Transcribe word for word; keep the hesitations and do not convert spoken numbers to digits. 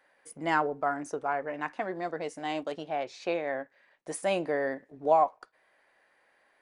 now a burn survivor, and I can't remember his name, but he had Cher, the singer, walk